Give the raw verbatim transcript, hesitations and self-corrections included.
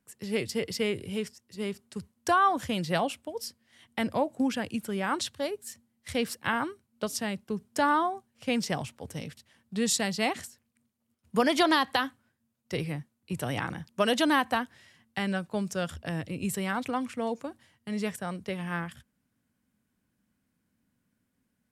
Ze, ze, ze, heeft, ze heeft totaal geen zelfspot. En ook hoe zij Italiaans spreekt, geeft aan dat zij totaal geen zelfspot heeft. Dus zij zegt, buona giornata, tegen Italianen. Buona giornata. En dan komt er uh, een Italiaans langslopen. En die zegt dan tegen haar,